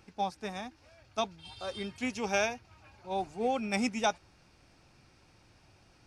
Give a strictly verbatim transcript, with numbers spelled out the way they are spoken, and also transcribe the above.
पहुंचते हैं तब एंट्री जो है वो नहीं दी जाती।